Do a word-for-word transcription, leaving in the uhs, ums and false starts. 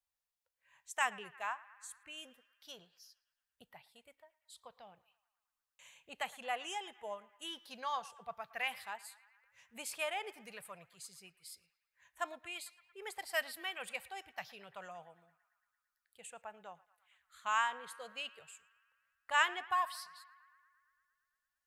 Στα αγγλικά, speed kills. Η ταχύτητα σκοτώνει. Η ταχυλαλία λοιπόν ή κοινώς ο παπατρέχας δυσχεραίνει την τηλεφωνική συζήτηση. Θα μου πεις, είμαι στρεσαρισμένος, γι' αυτό επιταχύνω το λόγο μου. Και σου απαντώ, χάνεις το δίκιο σου. Κάνε παύσεις.